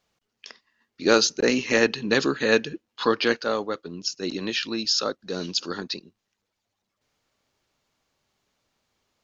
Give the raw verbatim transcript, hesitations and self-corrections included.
Because they had never had projectile weapons, they initially sought guns for hunting.